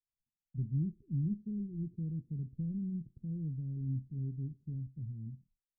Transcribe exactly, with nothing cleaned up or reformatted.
The group initially recorded for the prominent power violence label Slaughterhound.